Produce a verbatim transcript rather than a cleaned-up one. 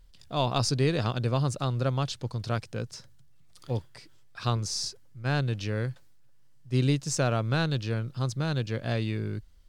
Ja, alltså det, är det. det var hans andra match på kontraktet. Och hans manager, det är lite så här, managern, hans manager är ju